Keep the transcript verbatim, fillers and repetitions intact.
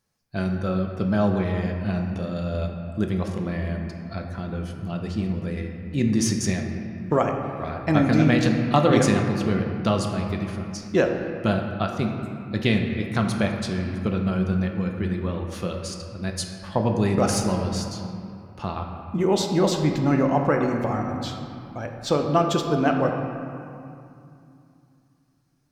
and the the malware and the living off the land are kind of neither here nor there in this example. Right. Right. And I can imagine other yeah. examples where it does make a difference. Yeah. But I think, again, it comes back to you've got to know the network really well first, and that's probably right. the slowest part. You also you also need to know your operating environment, right? So not just the network